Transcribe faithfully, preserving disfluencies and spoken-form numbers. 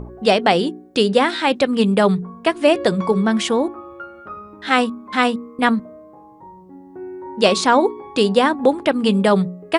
Giải bảy, trị giá hai trăm nghìn đồng, các vé tận cùng mang số hai hai năm. Giải sáu, trị giá bốn trăm nghìn đồng, các